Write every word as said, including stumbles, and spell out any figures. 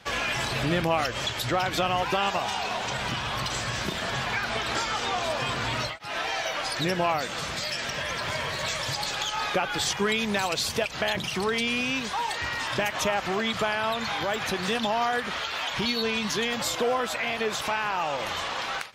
Nembhard drives on Aldama. Nembhard got the screen, now a step back three. Back tap rebound, right to Nembhard. He leans in, scores, and is fouled.